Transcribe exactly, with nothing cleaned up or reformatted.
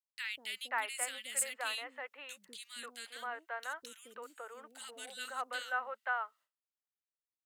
टायटॅनिककडे जाण्यासाठी डुबकी मारताना तो तरुण खूप घाबरला होता.